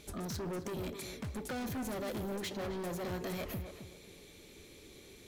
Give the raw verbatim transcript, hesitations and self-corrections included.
आंसू होते हैं, वो काफ़ी ज़्यादा इमोशनल नज़र आता है।